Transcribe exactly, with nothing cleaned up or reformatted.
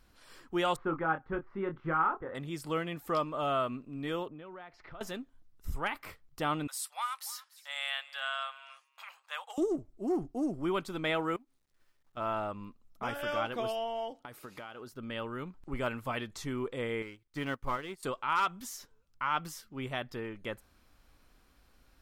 We also got Tootsie a job, and he's learning from um, Nil Nilrak's cousin, Threk, down in the swamps. And um, they, ooh, ooh, ooh, we went to the mailroom. Um, I mail forgot call. it was. I forgot it was the mailroom. We got invited to a dinner party. So Abs, Abs, we had to get